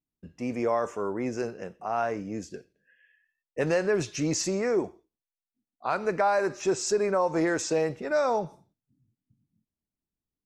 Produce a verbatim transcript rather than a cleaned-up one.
D V R for a reason, and I used it. And then there's G C U. I'm the guy that's just sitting over here saying, you know,